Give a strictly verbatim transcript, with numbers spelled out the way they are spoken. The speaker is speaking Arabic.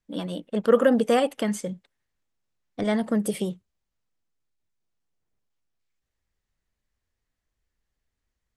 يعني البروجرام بتاعي اتكنسل اللي انا كنت فيه.